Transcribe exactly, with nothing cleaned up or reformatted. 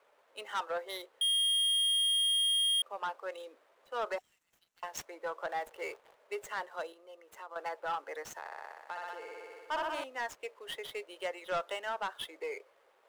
این همراهی کمک کنیم تا به دست پیدا کند که به تنهایی نمیتواند به آن برسد، بلکه برای این است که کوشش دیگری را غنا بخشیده